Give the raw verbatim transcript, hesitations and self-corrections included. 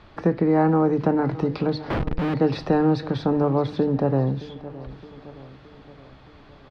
de creant o editant articles en aquells temes que són del vostre interès.